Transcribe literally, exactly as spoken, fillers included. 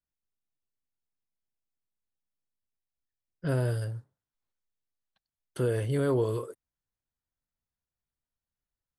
嗯，对，因为我